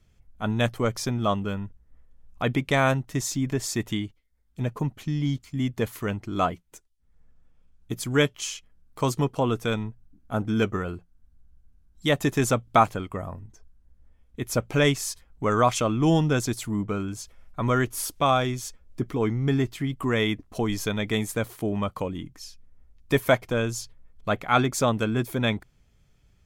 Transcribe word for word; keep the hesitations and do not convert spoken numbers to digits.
and networks in London, I began to see the city in a completely different light. It's rich, cosmopolitan, and liberal. Yet it is a battleground. It's a place where Russia launders its rubles and where its spies deploy military-grade poison against their former colleagues, defectors like Alexander Litvinenko.